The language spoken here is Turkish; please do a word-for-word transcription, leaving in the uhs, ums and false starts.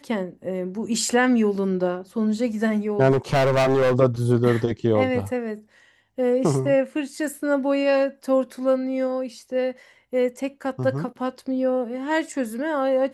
Ken e, bu işlem yolunda, sonuca giden yol. Yani kervan yolda düzülürdeki Evet, yolda. evet. E, Hı hı. işte fırçasına boya tortulanıyor, işte e, tek Hı katta hı. kapatmıyor. E, Her çözüme